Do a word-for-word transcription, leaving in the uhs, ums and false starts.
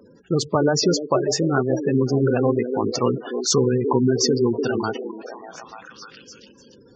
Los palacios parecen haber tenido un grado de control sobre comercios de ultramar.